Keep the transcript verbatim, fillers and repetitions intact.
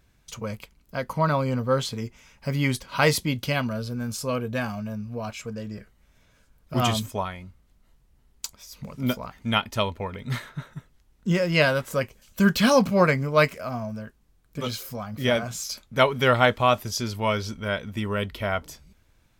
Wick at Cornell University have used high-speed cameras and then slowed it down and watched what they do. Which um, is flying. It's more than no, flying. Not teleporting. yeah, yeah, that's like, they're teleporting. Like, oh, they're they're but, just flying fast. Yeah, that, their hypothesis was that the red-capped